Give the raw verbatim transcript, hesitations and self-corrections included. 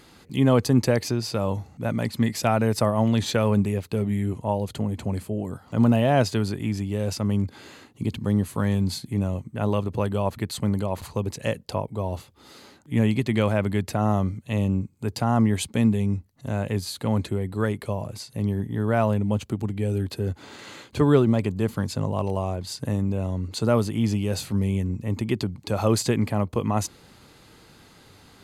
You know, it's in Texas, so that makes me excited. It's our only show in D F W all of twenty twenty-four. And when they asked, it was an easy yes. I mean, you get to bring your friends. You know, I love to play golf, get to swing the golf club. It's at Top Golf. You know, you get to go have a good time, and the time you're spending uh, is going to a great cause, and you're you're rallying a bunch of people together to to really make a difference in a lot of lives. And um, so that was an easy yes for me, and, and to get to, to host it and kind of put my